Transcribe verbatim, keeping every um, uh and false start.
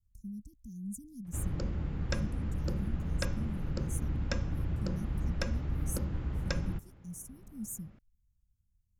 থামাতে টান যেন লাগিছিল, কিন্তু ড্ৰাইভিং ক্লাছবোৰ লোৱাৰ পিছত মই কিমান খাপ খাব পাৰিছোঁ সেয়া দেখি আচৰিত হৈছোঁ।